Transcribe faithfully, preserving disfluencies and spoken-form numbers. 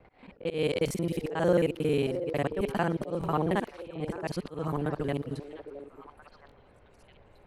eh, el significado de que estaban todos a una, en este caso todos a una, pero incluso